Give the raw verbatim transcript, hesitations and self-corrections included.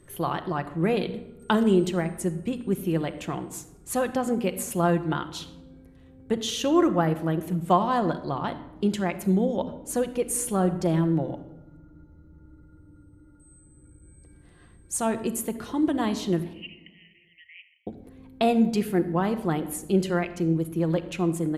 Light, like red, only interacts a bit with the electrons, so it doesn't get slowed much. But shorter wavelength violet light interacts more, so it gets slowed down more. So it's the combination of and different wavelengths interacting with the electrons in the